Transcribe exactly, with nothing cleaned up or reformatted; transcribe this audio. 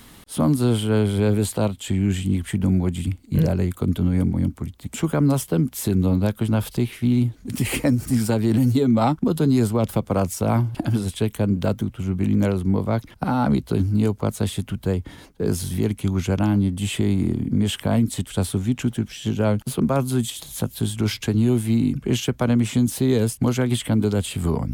Sądzę, że, że wystarczy już i niech przyjdą młodzi i hmm. dalej kontynuują moją politykę. Szukam następcy, no jakoś na w tej chwili tych chętnych za wiele nie ma, bo to nie jest łatwa praca. Miałem ze trzech kandydatów, którzy byli na rozmowach, a mi to nie opłaca się tutaj. To jest wielkie użeranie. Dzisiaj mieszkańcy Czasowiczu, którzy przyjeżdżają, są bardzo tacy roszczeniowi. Jeszcze parę miesięcy jest. Może jakiś kandydat się wyłoni.